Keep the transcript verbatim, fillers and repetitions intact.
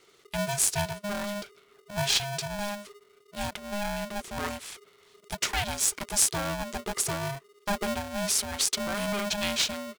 Instead of mind, wishing to live, yet wearied of life, the treatise at the stern of the books are a window resource to my imagination.